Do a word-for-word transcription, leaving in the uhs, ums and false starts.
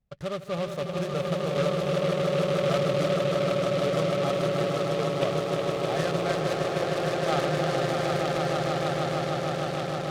ଅଠରଶହ ସତୁରି ଦଶକ ବେଳକୁ